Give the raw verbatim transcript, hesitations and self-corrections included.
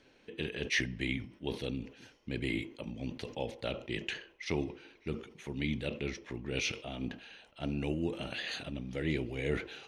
it should be within maybe a month of that date. So, look, for me, that is progress, and I know, uh, and I'm very aware